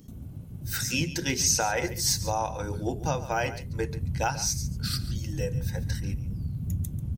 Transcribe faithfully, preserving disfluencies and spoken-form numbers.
Friedrich Seitz war europaweit mit Gastspielen vertreten.